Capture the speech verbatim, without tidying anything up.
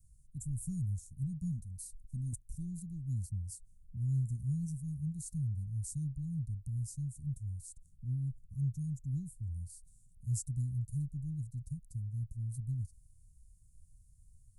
It will furnish in abundance the most plausible reasons why the eyes of our understanding are so blinded by self-interest or unjudged willfulness as to be incapable of detecting their plausibility.